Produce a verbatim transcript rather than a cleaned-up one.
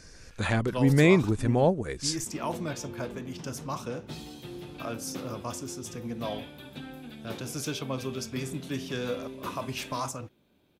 The habit remained with him always. Wie ist die Aufmerksamkeit, wenn ich das mache, als äh, was ist es denn genau? Ja, das ist ja schon mal so das Wesentliche, habe ich Spaß an